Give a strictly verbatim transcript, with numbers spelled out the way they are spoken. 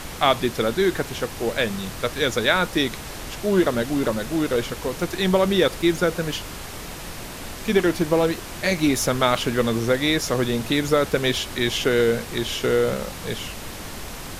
update-eled őket, és akkor ennyi. Tehát ez a játék, és újra, meg újra, meg újra, és akkor... Tehát én valami ilyet képzeltem, és kiderült, hogy valami egészen máshogy van az az egész, ahogy én képzeltem, és, és, és, és, és